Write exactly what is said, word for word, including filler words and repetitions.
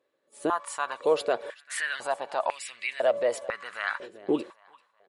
Sat sada košta sedam zarez osam dinara bez pe de vea.